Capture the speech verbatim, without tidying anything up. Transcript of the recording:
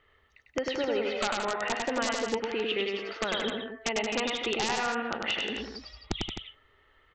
This release brought more customizable features to Clone, and enhanced the add-on functions.